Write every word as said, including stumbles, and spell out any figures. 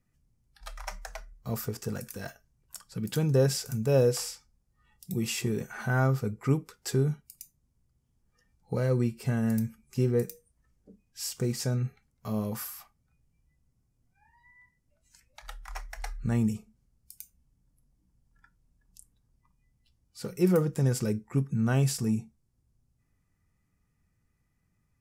of fifty like that. So between this and this, we should have a group too, where we can give it spacing of ninety. So if everything is like grouped nicely,